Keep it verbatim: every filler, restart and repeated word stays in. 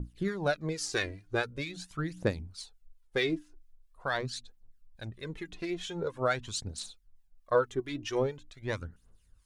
Here let me say that these three things, faith, Christ, and imputation of righteousness, are to be joined together.